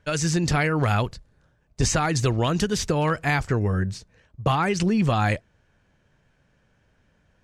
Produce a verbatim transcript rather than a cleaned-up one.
does his entire route, decides to run to the store afterwards, buys Levi